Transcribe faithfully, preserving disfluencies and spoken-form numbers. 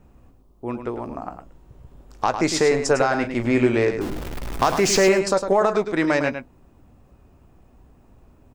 ఉంటూ ఉన్నాడు. అతిశయించడానికి వీలు లేదు, అతిశయించకూడదు ప్రియమైన